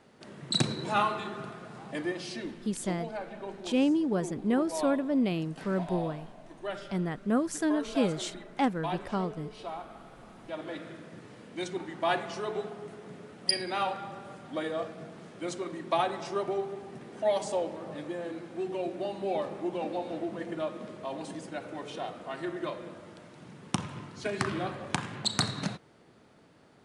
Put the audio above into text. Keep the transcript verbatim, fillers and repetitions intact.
pound it, and then shoot. He said Jamie wasn't no sort of a name for a boy, and that no son of his should ever be called it. Gotta make it. There's going to be body dribble, in and out, layup. There's going to be body dribble, crossover, and then we'll go one more. We'll go one more. We'll make it up uh, once we get to that fourth shot. All right, here we go. Change it up.